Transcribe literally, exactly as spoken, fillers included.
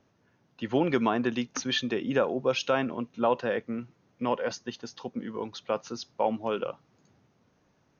Die Wohngemeinde liegt zwischen der Ida Oberstein und Lauterecken nordöstlich des Truppenübungsplatzes Baumholder.